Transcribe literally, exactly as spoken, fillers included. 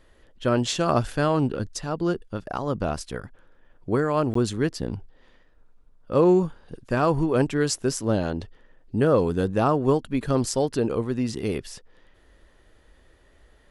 Janshah found a tablet of alabaster, whereon was written, O thou who enterest this land, know that thou wilt become sultan over these apes.